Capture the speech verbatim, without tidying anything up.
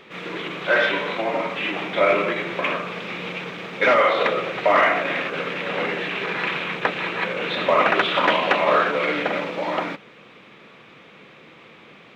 Excellent corner, she won't title to confirm. You know, it's a fine thing for employees. Uh, somebody just come off the hard way, you know, fine.